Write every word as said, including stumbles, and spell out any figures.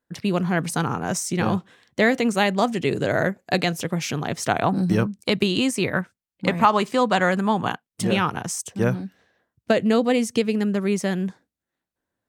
to be one hundred percent honest, you know, yeah. there are things that I'd love to do that are against a Christian lifestyle. Mm-hmm. Yep. It'd be easier. Right. It'd probably feel better in the moment, to yeah. be honest. Yeah. Mm-hmm. But nobody's giving them the reason